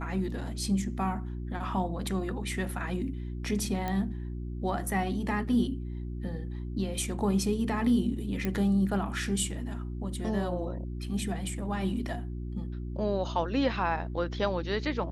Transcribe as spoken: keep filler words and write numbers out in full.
法语的兴趣班儿，然后我就有学法语。之前我在意大利，嗯，也学过一些意大利语，也是跟一个老师学的。我觉得我哦挺喜欢学外语的，嗯。哦，好厉害！我的天，我觉得这种